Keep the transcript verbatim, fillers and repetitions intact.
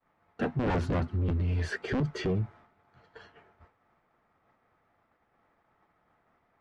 That does not mean he is guilty.